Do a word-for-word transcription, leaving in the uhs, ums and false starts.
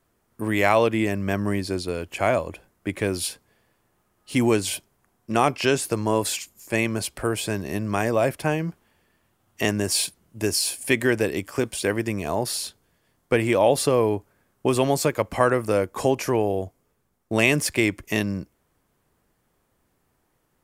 reality and memories as a child, because he was not just the most famous person in my lifetime and this this figure that eclipsed everything else, but he also was almost like a part of the cultural landscape in